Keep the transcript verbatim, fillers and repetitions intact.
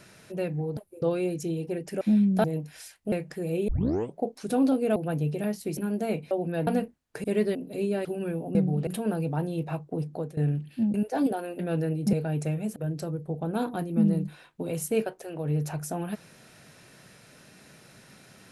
근데 뭐 너의 이제 얘기를 들어 음. 나는 그 에이아이 꼭 부정적이라고만 얘기를 할 수 있긴 한데 보면 나는 그 예를 들면 에이아이 도움을 뭐 음. 엄청나게 많이 받고 있거든. 음. 굉장히 나는 그러면은 이제 제가 이제 회사 면접을 보거나 아니면은 음. 뭐 에세이 같은 걸 이제 작성을 할